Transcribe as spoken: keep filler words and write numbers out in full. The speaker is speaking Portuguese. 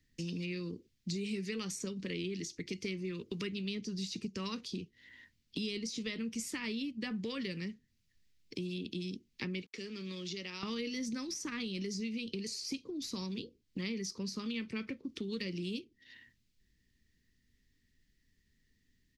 meio de revelação para eles, porque teve o, o banimento do TikTok e eles tiveram que sair da bolha, né? E, e americano, no geral, eles não saem, eles vivem, eles se consomem, né? Eles consomem a própria cultura ali.